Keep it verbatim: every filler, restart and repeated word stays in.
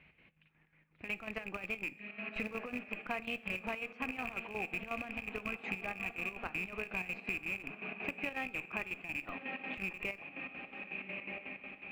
블링컨 장관은 중국은 북한이 대화에 참여하고 위험한 행동을 중단하도록 압력을 가할 수 있는 특별한 역할이 있다며 중국의